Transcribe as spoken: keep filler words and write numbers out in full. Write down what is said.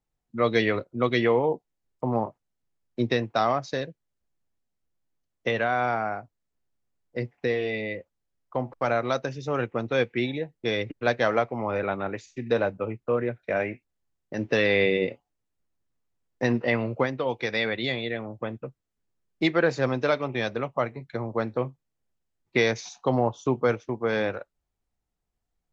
Lo que yo, lo que yo como intentaba hacer era este, comparar la tesis sobre el cuento de Piglia, que es la que habla como del análisis de las dos historias que hay entre, en, en un cuento o que deberían ir en un cuento, y precisamente la continuidad de los parques, que es un cuento que es como súper, súper